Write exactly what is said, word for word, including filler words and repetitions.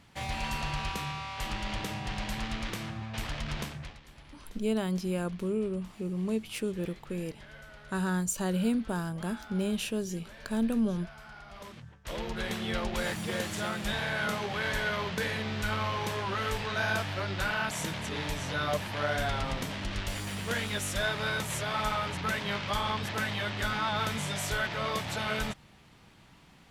Ry'erangi ya bururu ririmu ebicu birikwera. Ahansi hariho empanga n'enshozi kandi omu